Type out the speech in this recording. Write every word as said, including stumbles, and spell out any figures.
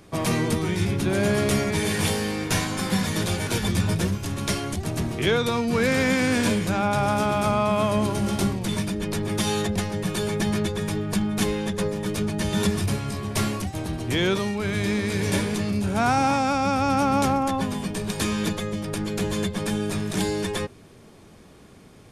Hear the wind howl. Hear the wind howl.